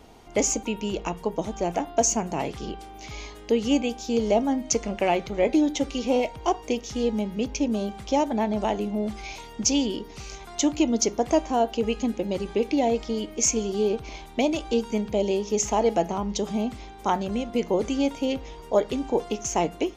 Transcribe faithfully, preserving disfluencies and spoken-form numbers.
Recipe भी आपको बहुत ज़्यादा पसंद आएगी। तो ये देखिए लेमन चिकन कढ़ाई तो रेडी हो चुकी है। अब देखिए मैं मीठे में क्या बनाने वाली हूँ जी। चूँकि मुझे पता था कि वीकेंड पे मेरी बेटी आएगी, इसीलिए मैंने एक दिन पहले ये सारे बादाम जो हैं पानी में भिगो दिए थे और इनको एक साइड पे